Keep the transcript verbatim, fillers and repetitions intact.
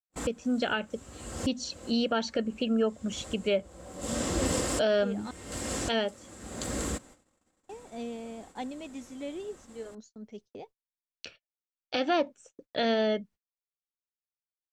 Bitince artık hiç iyi başka bir film yokmuş gibi. Ee, evet. Ee, anime dizileri izliyor musun peki? Evet. E,